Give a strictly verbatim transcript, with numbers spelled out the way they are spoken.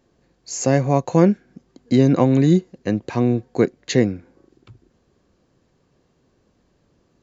Sai Hua Kuan Ian Ong Li and Pang Guek Cheng